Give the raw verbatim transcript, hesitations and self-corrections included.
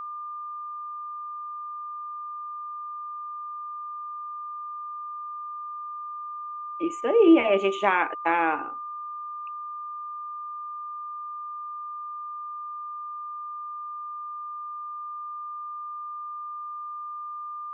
Isso aí, aí a gente já, já...